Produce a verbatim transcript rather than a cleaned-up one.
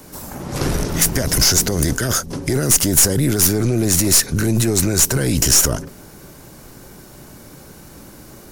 В пятом-шестом веках иранские цари развернули здесь грандиозное строительство.